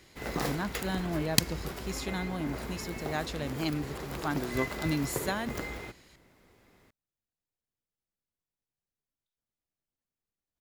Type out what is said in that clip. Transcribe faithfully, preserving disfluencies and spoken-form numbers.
הארנק שלנו היה בתוך הכיס שלנו, הם הכניסו את היד שלהם, הם וכמובן הממסד.